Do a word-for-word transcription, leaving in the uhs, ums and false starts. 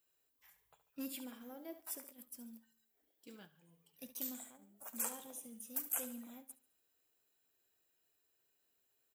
Эти махала являются традиционными. Эти махала два раза в день принимают